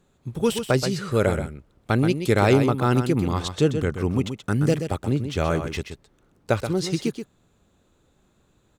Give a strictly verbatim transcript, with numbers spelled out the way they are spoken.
بہٕ گوس پزی حٲران پننہ کرایہ مکان کہ ماسٹر بیڈ رومٕچ اندر پکنٕچ جاے وٕچھتھ۔ تتھ منٛز ہیٚکہ